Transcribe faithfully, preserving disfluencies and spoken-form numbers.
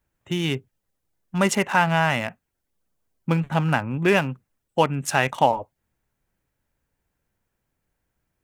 ที่ไม่ใช่ท่าง่ายอะ มึงทำหนังเรื่องคนชายขอบ